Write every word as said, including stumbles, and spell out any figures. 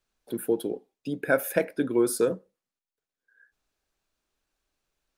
dem Foto die perfekte Größe.